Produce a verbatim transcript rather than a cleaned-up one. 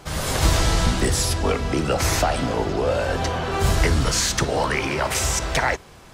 This will be the final word in the story of Sky.